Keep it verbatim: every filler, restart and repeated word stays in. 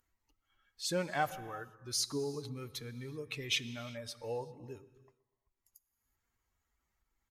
Soon afterward, the school was moved to a new location known as Old Loop.